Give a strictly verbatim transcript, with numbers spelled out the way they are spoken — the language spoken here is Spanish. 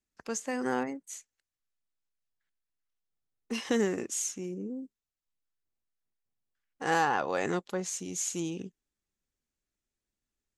Apuesta de una vez. Sí. Ah, bueno, pues sí, sí.